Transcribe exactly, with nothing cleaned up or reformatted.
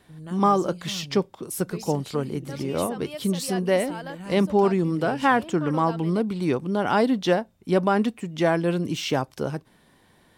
mal akışı çok sıkı kontrol ediliyor ve ikincisinde emporyumda her türlü mal bulunabiliyor. Bunlar ayrıca yabancı tüccarların iş yaptığı.